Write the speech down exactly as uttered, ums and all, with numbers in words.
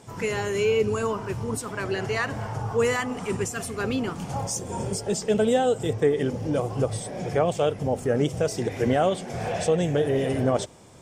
búsqueda de nuevos recursos para plantear puedan empezar su camino. Es, es, en realidad, este, el, los, los, los que vamos a ver como finalistas y los premiados son in, eh, innovación.